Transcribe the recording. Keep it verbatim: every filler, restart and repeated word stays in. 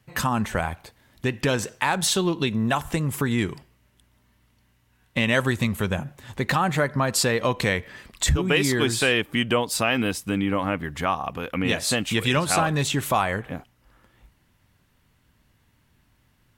contract that does absolutely nothing for you and everything for them. The contract might say, okay, two They'll basically years, say if you don't sign this, then you don't have your job. I mean, yes, essentially. If you don't sign this, you're fired. Yeah.